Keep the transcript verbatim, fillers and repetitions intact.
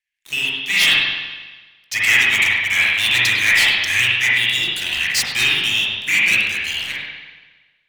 World Vision. Together we can provide knowledge and action to help every all kinds build or rebuild their life.